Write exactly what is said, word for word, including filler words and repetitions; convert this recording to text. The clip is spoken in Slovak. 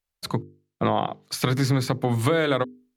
No a stretli sme sa po veľa rokov